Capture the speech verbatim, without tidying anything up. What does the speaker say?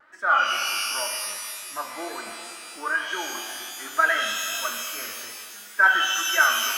Salve purtroppo, ma voi, coraggiosi e valenti quali siete, state studiando